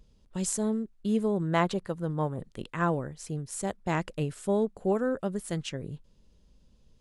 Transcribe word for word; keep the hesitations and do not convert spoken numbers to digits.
By some evil magic of the moment, the hour seemed set back a full quarter of a century.